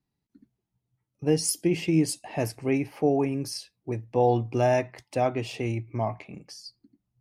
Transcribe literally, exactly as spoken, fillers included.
This species has grey forewings with bold black dagger-shaped markings.